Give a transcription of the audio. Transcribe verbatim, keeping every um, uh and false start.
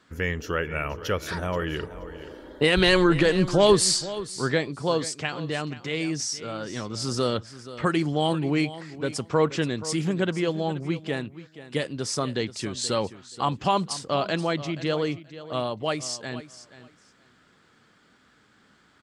veins right now. Justin, how are you? Yeah, man, we're getting close. We're getting close, counting down the days. Uh, you know, this is a pretty long week that's approaching, and it's even going to be a long weekend getting to Sunday, too. So I'm pumped. Uh, N Y G Daily, uh, Weiss, and